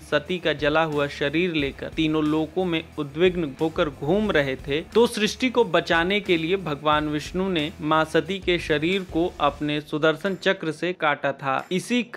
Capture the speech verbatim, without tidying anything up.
सती का जला हुआ शरीर लेकर तीनों लोकों में उद्विग्न होकर घूम रहे थे, तो सृष्टि को बचाने के लिए भगवान विष्णु ने मां सती के शरीर को अपने सुदर्शन चक्र से काटा था। इसी